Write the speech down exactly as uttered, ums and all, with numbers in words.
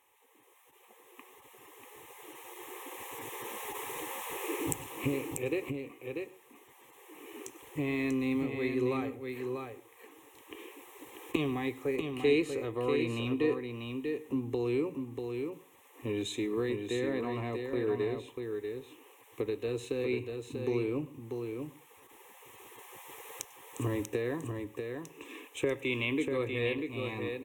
Hit edit, hit edit, and name it where you like. Where you like. In my in case, my I've already case, named I've it. Already named it blue, blue. You just see right you there. See I don't know how there. clear it is. How clear it is, but it does say, it does say blue, blue. Right there, right there. So after you named it, so go ahead and go ahead